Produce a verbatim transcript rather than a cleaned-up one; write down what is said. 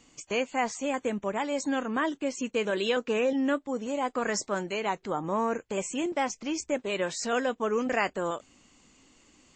tristeza sea temporal. Es normal que si te dolió que él no pudiera corresponder a tu amor, te sientas triste, pero solo por un rato.